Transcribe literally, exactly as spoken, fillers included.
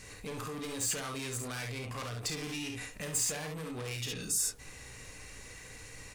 including Australia's lagging productivity and stagnant wages.